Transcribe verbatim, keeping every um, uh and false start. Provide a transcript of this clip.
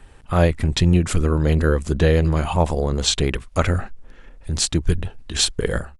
I continued for the remainder of the day in my hovel in a state of utter and stupid despair.